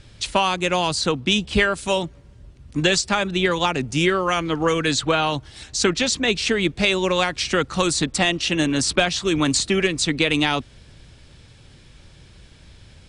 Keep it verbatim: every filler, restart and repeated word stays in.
Fog at all, so be careful. This time of the year, a lot of deer are on the road as well. So just make sure you pay a little extra close attention, and especially when students are getting out.